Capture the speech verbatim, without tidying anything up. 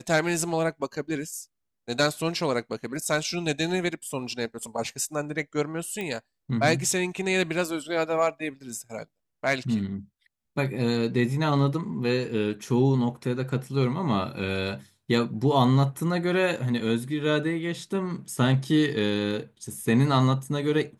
determinizm olarak bakabiliriz. Neden sonuç olarak bakabiliriz. Sen şunun nedenini verip sonucunu yapıyorsun. Başkasından direkt görmüyorsun ya. Hı hı. Belki seninkine yine biraz özgür irade var diyebiliriz herhalde. Belki. Hmm. Bak, e, dediğini anladım ve e, çoğu noktaya da katılıyorum ama e, ya bu anlattığına göre hani özgür iradeye geçtim. Sanki e, işte senin anlattığına göre